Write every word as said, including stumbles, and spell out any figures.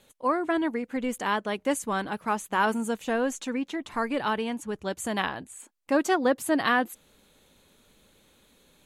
Or run a reproduced ad like this one across thousands of shows to reach your target audience with Libsyn Ads. Go to Libsyn Ads.